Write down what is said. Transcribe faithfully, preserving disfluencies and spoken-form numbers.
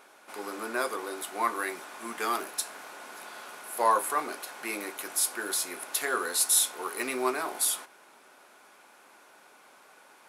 people in the Netherlands wondering who done it. Far from it being a conspiracy of terrorists or anyone else.